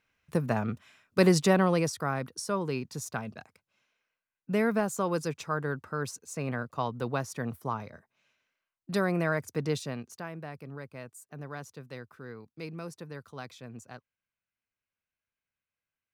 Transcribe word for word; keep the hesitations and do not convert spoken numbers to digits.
of them, but is generally ascribed solely to Steinbeck. Their vessel was a chartered purse seiner called the Western Flyer. During their expedition, Steinbeck and Ricketts and the rest of their crew made most of their collections at